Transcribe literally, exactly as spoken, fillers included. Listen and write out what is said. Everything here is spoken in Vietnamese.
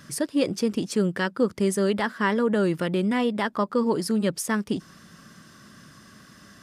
xuất hiện trên thị trường cá cược thế giới đã khá lâu đời và đến nay đã có cơ hội du nhập sang thị trường.